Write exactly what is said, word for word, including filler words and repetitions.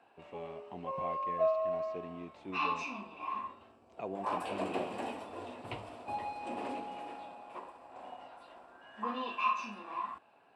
uh, on my podcast, and I said in year two that I won't complain about it. 문이 닫힙니다.